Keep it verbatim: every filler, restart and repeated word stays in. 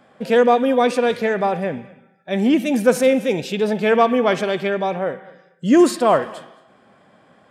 care about me, why should I care about him? And he thinks the same thing. She doesn't care about me, why should I care about her? You start.